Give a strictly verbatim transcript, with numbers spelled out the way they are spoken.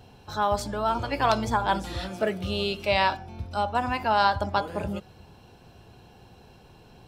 kaos doang. Tapi kalau misalkan pergi kayak apa namanya ke tempat pernikahan